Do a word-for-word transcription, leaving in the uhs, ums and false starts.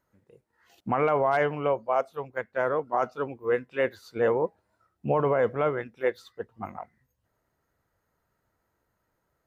మళ్ళీ వాయుంలో బాత్రూమ్ కట్టారు, బాత్రూమ్కి వెంటిలేటర్స్ లేవు, మూడు వైపులా వెంటిలేటర్స్ పెట్టమన్నాం.